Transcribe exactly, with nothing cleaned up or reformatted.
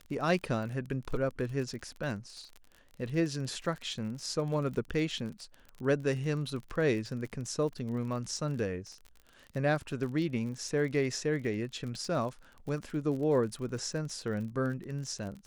The icon had been put up at his expense. At his instructions, some one of the patients read the hymns of praise in the consulting room on Sundays, and after the reading, Sergei Sergeyitch himself went through the wards with a censer and burned incense.